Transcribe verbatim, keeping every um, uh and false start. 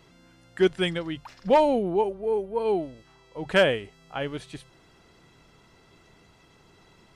Good thing that we... Whoa! Whoa, whoa, whoa! Okay. I was just...